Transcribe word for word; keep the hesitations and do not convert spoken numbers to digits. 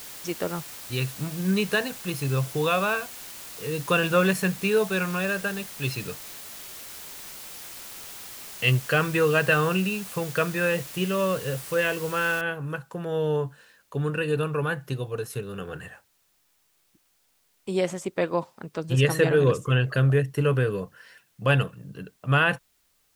explícito, ¿no? Y ex- ni tan explícito, jugaba eh, con el doble sentido, pero no era tan explícito. En cambio, Gata Only fue un cambio de estilo, eh, fue algo más, más como, como un reggaetón romántico, por decirlo de una manera. Y ese sí pegó, entonces Y ese cambiaron el pegó, con estilo. el cambio de estilo pegó. Bueno, más